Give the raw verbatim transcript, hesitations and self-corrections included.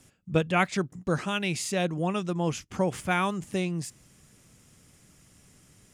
But Doctor Burhani said one of the most profound things